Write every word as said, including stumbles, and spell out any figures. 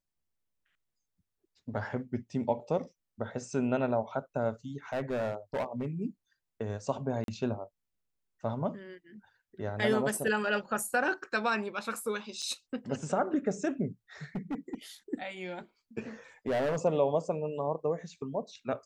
بحب التيم اكتر. بحس ان انا لو حتى في حاجه تقع مني، آه، صاحبي هيشيلها. فاهمه؟ مم. يعني انا ايوه، بس مثلا. لما لو خسرك طبعا يبقى شخص وحش. بس ساعات بيكسبني. ايوه. يعني انا مثلا لو مثلا النهارده وحش في الماتش، لا